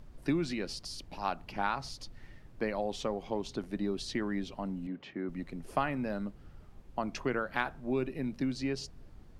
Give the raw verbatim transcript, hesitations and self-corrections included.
Enthusiasts podcast. They also host a video series on YouTube. You can find them on Twitter at Wood Enthusiast